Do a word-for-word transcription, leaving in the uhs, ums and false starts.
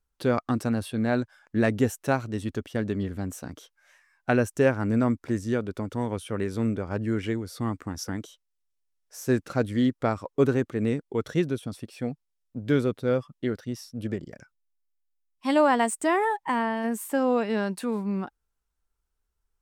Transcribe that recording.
international, la guest star des Utopiales deux mille vingt-cinq. Alastair, un énorme plaisir de t'entendre sur les ondes de Radio G au cent un point cinq. C'est traduit par Audrey Plenay, autrice de science-fiction, deux auteurs et autrices du Bélial. Hello, Alastair. Uh, so uh, to